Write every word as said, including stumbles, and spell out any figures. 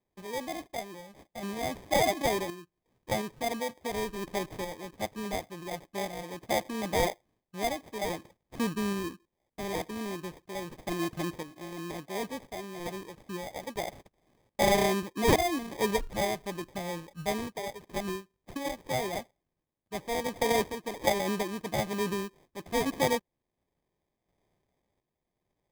a little bit offended, and then instead of dating, then instead of the Twitters and so shit, retesting the bet to the Twitter, retesting the bet that it's right to be like, you know, displaced from attention, and my gorgeous friend Maddie is here at the desk, and not only is it powerful because Benita is coming to Australia, the furthest oasis of Ellen that you could possibly be, the transfer